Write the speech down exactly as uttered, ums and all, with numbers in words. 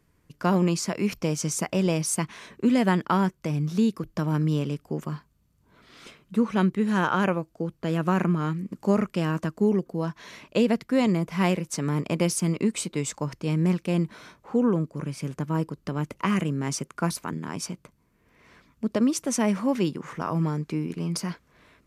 Kauniissa yhteisessä eleessä ylevän aatteen liikuttava mielikuva. Juhlan pyhää arvokkuutta ja varmaa, korkeata kulkua eivät kyenneet häiritsemään edes sen yksityiskohtien melkein hullunkurisilta vaikuttavat äärimmäiset kasvannaiset. Mutta mistä sai hovijuhla oman tyylinsä?